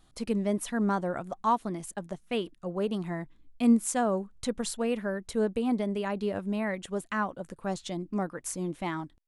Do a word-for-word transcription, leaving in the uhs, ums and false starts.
to convince her mother of the awfulness of the fate awaiting her, and so to persuade her to abandon the idea of marriage was out of the question, Margaret soon found.